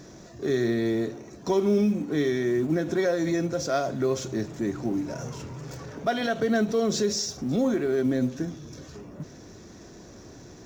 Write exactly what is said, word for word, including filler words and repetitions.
eh, con un, eh, una entrega de viviendas a los este, jubilados. Vale la pena entonces, muy brevemente,